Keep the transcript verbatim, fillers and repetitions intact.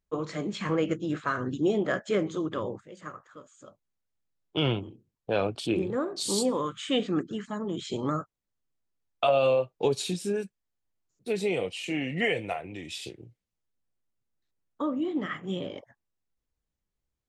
有城墙的一个地方，里面的建筑都非常有特色。嗯，了你解。呢？你有去什么地方旅行吗？呃，我其实最近有去越南旅行。哦，越南耶，